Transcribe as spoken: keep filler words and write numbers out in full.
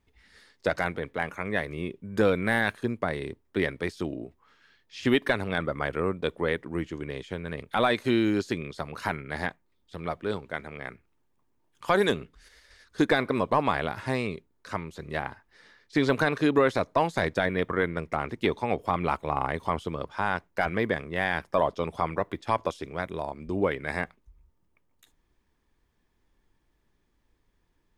จากการเปลี่ยนแปลงครั้งใหญ่นี้เดินหน้าขึ้นไปเปลี่ยนไปสู่ชีวิตการทำงานแบบใหม่หรือ The Great Rejuvenation นั่นเองอะไรคือสิ่งสำคัญนะฮะสำหรับเรื่องของการทำงานข้อที่หนึ่งคือการกำหนดเป้าหมายและให้คำสัญญาสิ่งสำคัญคือบริษัทต้องใส่ใจในประเด็นต่างๆที่เกี่ยวข้องกับความหลากหลายความเสมอภาคการไม่แบ่งแยกตลอดจนความรับผิดชอบต่อสิ่งแวดล้อมด้วยนะฮะ